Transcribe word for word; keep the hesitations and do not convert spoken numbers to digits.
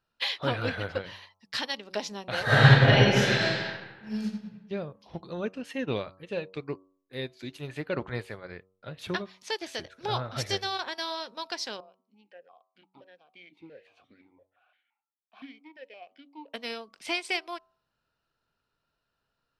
はいはいもう、でも、はいはい。かなり昔なんで。長いですね。うん。じゃあ、ほか割と制度は、え、じゃあ、えっと、ろえっと、いちねん生からろくねん生まで、あ、小あ、学そうですそうです。も生ですかね。あ、う普通の、はいはい。あの、文科省認可の学校なので。そうなんですよ、そこら辺は。はい、なので、学校あの、先生も